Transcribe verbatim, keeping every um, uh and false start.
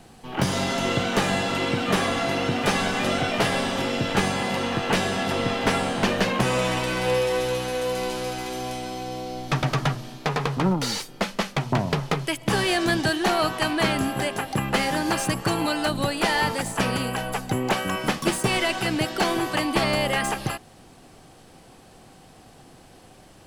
Te estoy amando locamente, pero no sé cómo lo voy a decir. Quisiera que me comprendieras.